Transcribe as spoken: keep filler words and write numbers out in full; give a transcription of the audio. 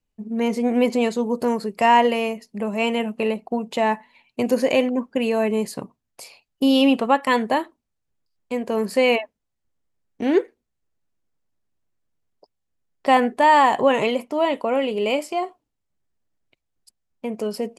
Me enseñó, me enseñó sus gustos musicales, los géneros que él escucha. Entonces él nos crió en eso. Y mi papá canta, entonces, ¿mm? Canta, bueno, él estuvo en el coro de la iglesia, entonces